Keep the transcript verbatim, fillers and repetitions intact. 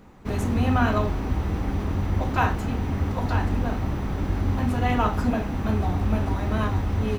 เรซูเม่มาเราโอกาสที่โอกาสที่แบบมันจะได้รับคือมันมันน้อยมันน้อยมากพี่